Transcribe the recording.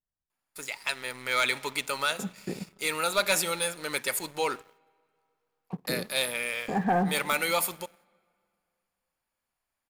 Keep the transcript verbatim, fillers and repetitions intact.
pues ya me, me valió un poquito más. Y en unas vacaciones me metí a fútbol. Eh, eh, mi hermano iba a fútbol.